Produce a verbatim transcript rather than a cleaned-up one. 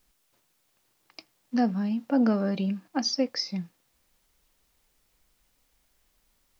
Давай поговорим о сексе.